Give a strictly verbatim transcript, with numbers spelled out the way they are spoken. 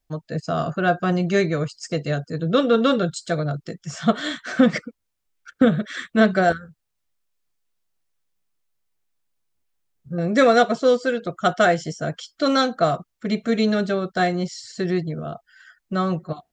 思ってさ、フライパンにギュウギュウ押し付けてやってると、どんどんどんどんちっちゃくなってってさ、なんか、うん、でもなんかそうすると硬いしさ、きっとなんかプリプリの状態にするには、なんか